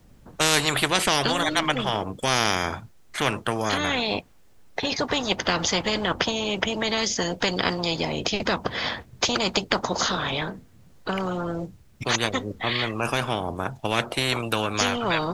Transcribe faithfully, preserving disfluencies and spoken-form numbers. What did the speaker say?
เออยิมคิดว่าซองอืพวกนั้นน่ะมันหอมมกว่าส่วนตัวใช่นะพี่ก็ไปหยิบตามเซเว่นอ่ะพี่พี่ไม่ได้ซื้อเป็นอันใหญ่ๆที่แบบที่ในติ๊กต็อกเขาขายอ่ะเออส่วนใหญ่ผมว่ามันไม่ค่อยหอมอะเพราะว่าที่มันโดนมาก็แบบจริงเหรอ